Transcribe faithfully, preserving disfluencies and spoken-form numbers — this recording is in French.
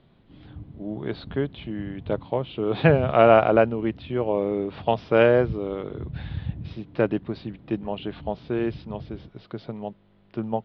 Ou est-ce que tu t'accroches euh, à la, à la nourriture euh, française euh, si tu as des possibilités de manger français, sinon c'est- est-ce que ça ne man- te manque